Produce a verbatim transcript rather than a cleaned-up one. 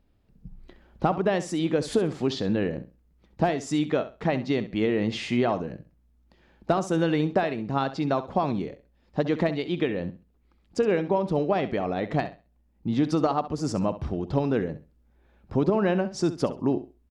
他不但是一个顺服神的人，他也是一个看见别人需要的人。当神的灵带领他进到旷野，他就看见一个人，这个人光从外表来看，你就知道他不是什么普通的人。普通人呢是走路，